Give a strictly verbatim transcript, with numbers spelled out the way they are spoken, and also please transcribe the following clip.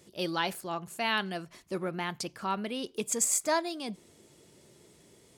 a lifelong fan of the romantic comedy, it's a stunning